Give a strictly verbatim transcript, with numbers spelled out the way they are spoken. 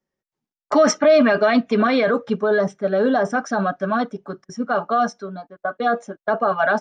Koos preemiaga anti Maie Rukkipõllestele üle Saksaa matemaatikute sügav kaastunne teda peatselt tabava